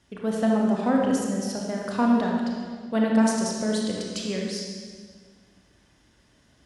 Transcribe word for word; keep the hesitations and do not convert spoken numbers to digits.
It was some of the heartlessness of their conduct when Augustus burst into tears.